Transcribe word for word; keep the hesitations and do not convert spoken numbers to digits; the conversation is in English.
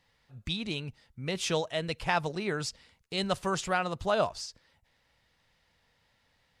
beating Mitchell and the Cavaliers in the first round of the playoffs.